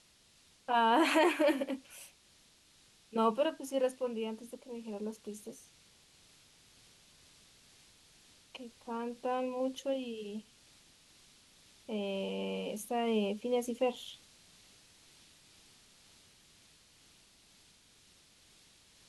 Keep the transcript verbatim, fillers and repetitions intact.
Ah, no, pero pues sí respondí antes de que me dijeran las pistas. Que cantan mucho y eh, esta de Phineas y Fer.